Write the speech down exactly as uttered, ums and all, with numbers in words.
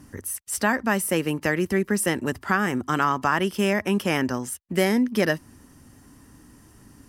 Start by saving thirty-three percent with Prime on all body care and candles. Then get a